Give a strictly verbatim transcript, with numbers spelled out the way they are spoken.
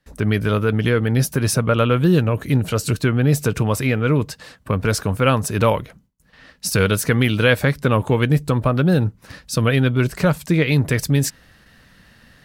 Det meddelade miljöminister Isabella Lövin och infrastrukturminister Thomas Eneroth på en presskonferens idag. Stödet ska mildra effekten av covid nitton-pandemin som har inneburit kraftiga intäktsminskningar